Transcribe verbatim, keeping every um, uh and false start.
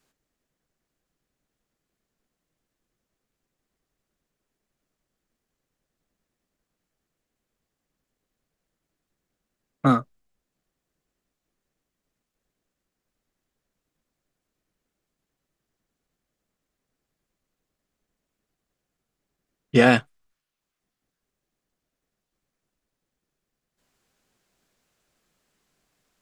हाँ। Yeah.